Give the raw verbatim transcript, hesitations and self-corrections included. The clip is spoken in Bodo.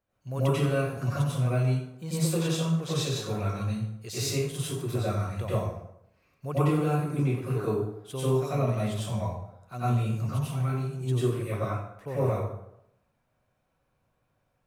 मडुलार ओंखाम संग्रानि इनस्टलेशन प्रसेसखौ लानानै एसे उसुखुथु जानानै दं। मडुलार इउनिटफोरखौ ज' खालामनाय समाव आंनि ओंखाम संग्रानि इनजुर एबा फ्ल'राव